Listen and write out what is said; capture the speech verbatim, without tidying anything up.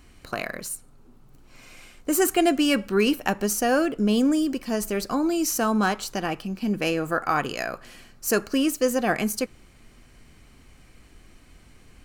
players. This is going to be a brief episode, mainly because there's only so much that I can convey over audio. So please visit our Instagram